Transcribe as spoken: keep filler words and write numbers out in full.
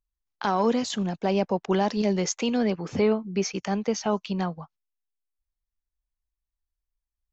Ahora es una playa popular y el destino de buceo visitantes a Okinawa.